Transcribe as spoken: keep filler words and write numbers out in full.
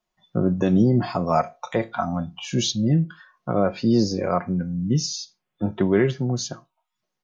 Bedden yimeḥḍar ddqiqa n tsusmi ɣef yiẓiɣer n mmi-s n Tewrirt Musa.